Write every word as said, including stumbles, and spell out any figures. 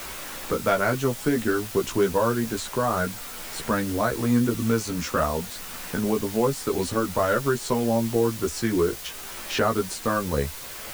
But that agile figure, which we have already described, sprang lightly into the mizzen shrouds, and with a voice that was heard by every soul on board the Sea Witch, shouted sternly,